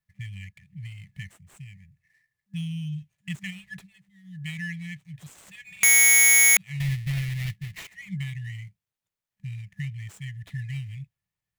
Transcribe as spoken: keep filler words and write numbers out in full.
I like the Pixel seven. So, it's got over twenty-four hour battery life, up to seventy hour battery life with extreme battery, uh, probably say we're turned on.